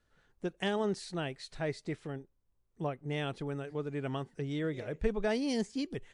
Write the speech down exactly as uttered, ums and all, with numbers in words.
that Allen's snakes taste different, like now to when they what they did a month, a year ago. Yeah. People go, yeah, it's stupid.